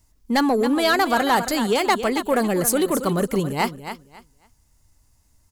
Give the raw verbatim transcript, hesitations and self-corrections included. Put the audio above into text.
நம்ம உண்மையான வரலாற்றை ஏன்டா பள்ளிக்கூடங்கள்ல சொல்லிக் கொடுக்க மறுக்கிறீங்க?